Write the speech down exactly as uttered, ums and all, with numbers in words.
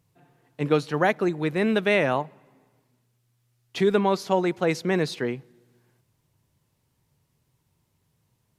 and goes directly within the veil to the most holy place ministry,